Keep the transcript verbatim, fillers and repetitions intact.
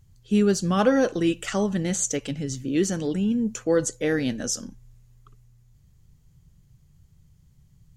He was moderately Calvinistic in his views and leaned towards Arianism.